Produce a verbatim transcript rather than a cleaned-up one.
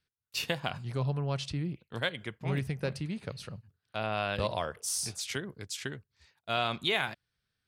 Yeah. You go home and watch T V. Right. Good point. Where do you think that T V comes from? Uh, the arts. It's true. It's true. Um, yeah.